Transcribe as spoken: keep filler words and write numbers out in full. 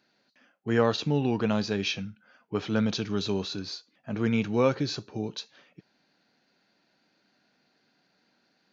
We are a small organization with limited resources, and we need workers' support